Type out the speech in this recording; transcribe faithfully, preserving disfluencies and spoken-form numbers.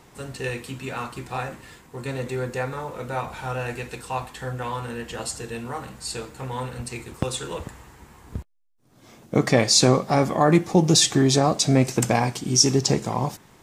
to keep you occupied, we're going to do a demo about how to get the clock turned on and adjusted and running. So come on and take a closer look. Okay, so I've already pulled the screws out to make the back easy to take off.